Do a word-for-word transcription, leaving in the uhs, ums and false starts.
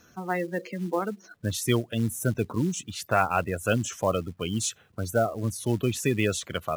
Vai da Camboard. Nasceu em Santa Cruz e está há dez anos fora do país, mas já lançou dois C Ds gravados